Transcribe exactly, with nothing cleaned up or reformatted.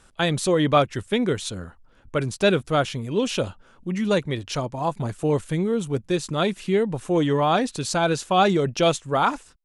I am sorry about your finger, sir, but instead of thrashing Ilyusha, would you like me to chop off my four fingers with this knife here before your eyes to satisfy your just wrath?